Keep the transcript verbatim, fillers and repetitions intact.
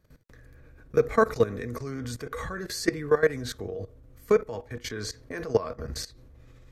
The parkland includes the Cardiff City Riding School, football pitches and allotments.